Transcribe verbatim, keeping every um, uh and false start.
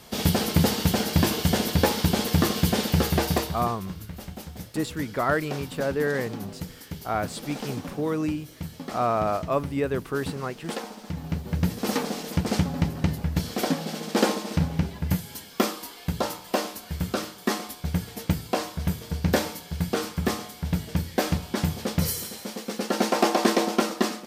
Um, disregarding each other and uh, speaking poorly uh, of the other person, like you're.